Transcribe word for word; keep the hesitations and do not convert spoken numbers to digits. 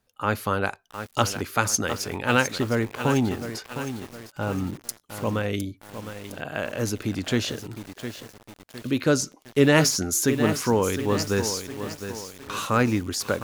I find it utterly fascinating and actually very poignant um, from a uh, as a paediatrician, because in essence Sigmund Freud was this highly respected